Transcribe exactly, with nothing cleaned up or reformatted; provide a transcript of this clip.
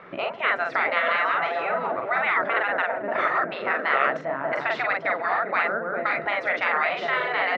in Kansas right now, and I love that you really are kind of at the heartbeat of that, especially with your work with Bright Plans Regeneration, and